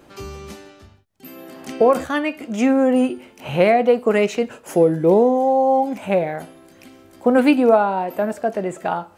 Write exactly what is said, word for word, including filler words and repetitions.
Organic jewelry hair decoration for long hair. このビデオは楽しかったですか？